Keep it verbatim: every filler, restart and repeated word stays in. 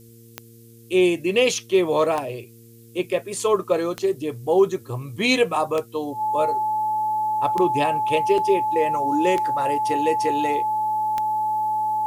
એ દિનેશ કે વોરાએ એક એપિસોડ કર્યો છે જે બહુ જ ગંભીર બાબતો ઉપર આપણું ધ્યાન ખેંચે છે, એટલે એનો ઉલ્લેખ મારે છેલ્લે છેલ્લે